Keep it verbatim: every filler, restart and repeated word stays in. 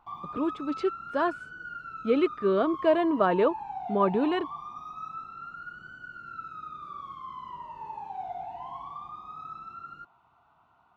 cockroach وٕچھتھ ژس ییٚلہ کٲم کرن والیو ماڈیولر